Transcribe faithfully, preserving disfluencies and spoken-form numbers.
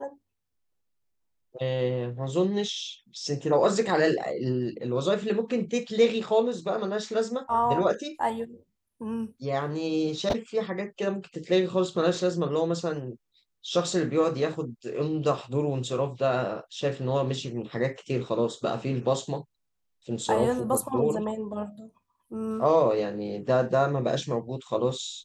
آه ما اظنش، بس انت لو قصدك على ال... ال... الوظائف اللي ممكن تتلغي خالص بقى ملهاش لازمه اه دلوقتي، ايوه. امم. يعني شايف في حاجات كده ممكن تتلغي خالص ملهاش لازمه، اللي هو مثلا الشخص اللي بيقعد ياخد امضى حضور وانصراف ده، شايف ان هو مشي من حاجات كتير خلاص، بقى فيه البصمه في ايوه، انصراف البصمة من وحضور. زمان برضو. امم. اه يعني ده ده ما بقاش موجود خلاص.